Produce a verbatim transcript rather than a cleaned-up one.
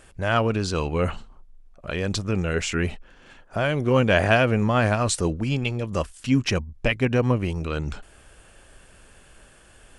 Now it is over. I enter the nursery. I am going to have in my house the weaning of the future beggardom of England.